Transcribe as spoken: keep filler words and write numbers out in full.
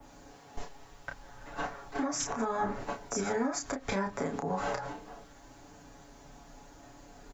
Москва, девяносто пятый год.